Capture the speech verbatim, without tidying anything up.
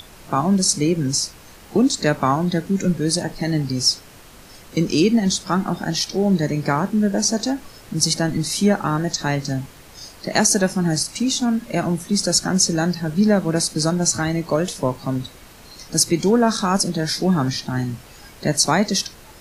Baum des Lebens und der Baum, der Gut und Böse erkennen ließ. In Eden entsprang auch ein Strom, der den Garten bewässerte und sich dann in vier Arme teilte. Der erste davon heißt Pishon, er umfließt das ganze Land Havila, wo das besonders reine Gold vorkommt, das Bedolachat und der Shohamstein. Der zweite